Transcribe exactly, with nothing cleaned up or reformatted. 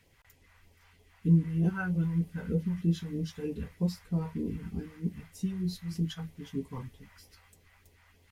In mehreren Veröffentlichungen stellt er Postkarten in einen erziehungswissenschaftlichen Kontext.